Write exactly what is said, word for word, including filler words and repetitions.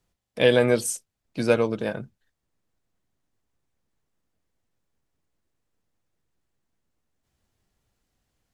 Eğleniriz. Güzel olur yani.